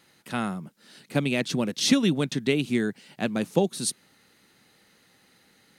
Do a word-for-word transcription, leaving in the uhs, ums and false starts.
com. Coming at you on a chilly winter day here at my folks'